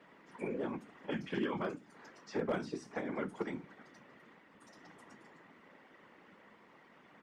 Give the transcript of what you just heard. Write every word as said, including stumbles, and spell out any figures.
운영, 엠피유만 제반 시스템을 코딩